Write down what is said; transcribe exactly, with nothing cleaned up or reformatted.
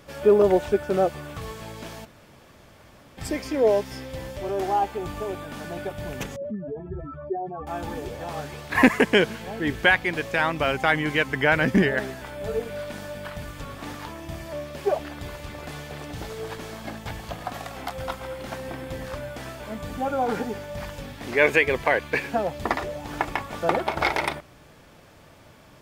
Skill level six and up. Six-year-olds what are lacking intelligence will make up twins. Down on highway, God. Be back into town by the time you get the gun in here. Already. You gotta take it apart. Oh. Is that it?